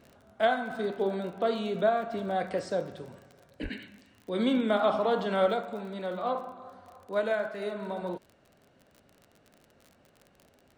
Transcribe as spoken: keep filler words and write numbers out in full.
أنفقوا من طيبات ما كسبتم ومما أخرجنا لكم من الأرض ولا تيمموا